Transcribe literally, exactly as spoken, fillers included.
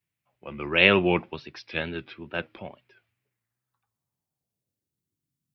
when the railroad was extended to that point.